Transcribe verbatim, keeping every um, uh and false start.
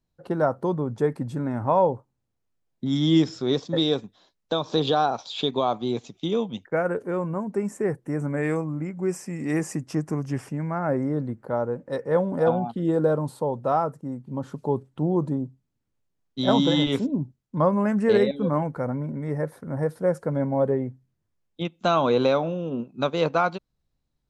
Aquele ator do Jake Gyllenhaal, Isso, esse mesmo. Então, você já chegou a ver esse filme? cara, eu não tenho certeza, mas eu ligo esse, esse título de filme a ele, cara. É, é um, é um Ah, que ele era um soldado que, que machucou tudo e... É um trem isso. assim? Mas eu não lembro direito É, não, cara. Me, me ref- refresca a memória aí. então, ele é um, na verdade.